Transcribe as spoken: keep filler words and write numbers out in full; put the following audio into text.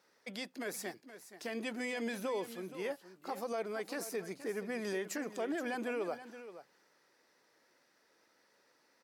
gitmesin, gitmesin. kendi bünyemizde kendi olsun diye, diye kafalarına, kafalarına kestirdikleri birileri çocuklarını evlendiriyorlar. evlendiriyorlar.